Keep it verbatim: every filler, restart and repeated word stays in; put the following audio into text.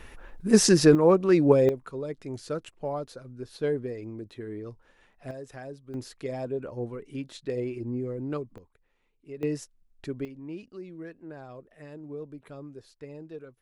This is an orderly way of collecting such parts of the surveying material as has been scattered over each day in your notebook. It is to be neatly written out and will become the standard of